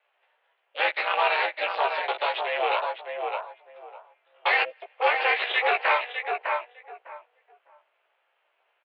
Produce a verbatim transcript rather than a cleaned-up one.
लेकिन हमारे हैकर साथ से बर्दाश्त नहीं हो रहा। अगर वो किसी का काम